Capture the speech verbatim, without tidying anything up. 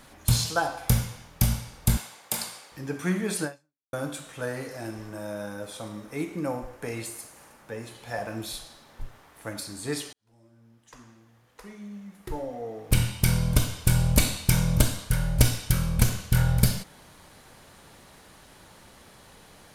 slap. In the previous lesson, we learned to play and uh, some eight note based bass patterns. For instance, this one, two, three, four.